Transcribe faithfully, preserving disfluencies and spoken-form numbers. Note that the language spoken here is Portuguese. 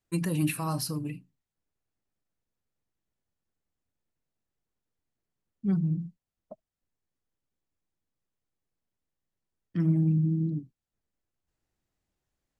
Muita gente fala sobre. Uhum. Hum,